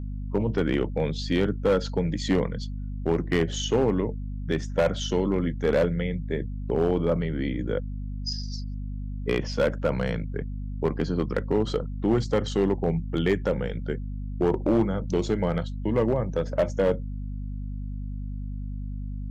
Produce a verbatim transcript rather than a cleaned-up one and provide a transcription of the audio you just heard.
¿cómo te digo?, con ciertas condiciones, porque solo, de estar solo literalmente toda mi vida, exactamente, porque esa es otra cosa, tú estar solo completamente por una, dos semanas, tú lo aguantas hasta